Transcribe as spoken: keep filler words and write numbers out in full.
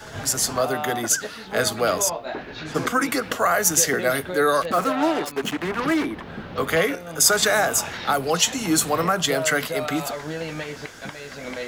and some other goodies as well. So some pretty good prizes here. Now, there are other rules that you need to read, okay? Such as, I want you to use one of my Jam Track M P three. Really amazing, amazing, amazing.